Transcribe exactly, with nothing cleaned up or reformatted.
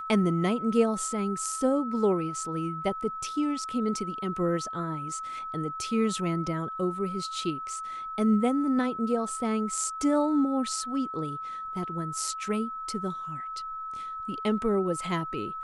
And the nightingale sang so gloriously that the tears came into the emperor's eyes, and the tears ran down over his cheeks. And then the nightingale sang still more sweetly, that went straight to the heart. The emperor was happy.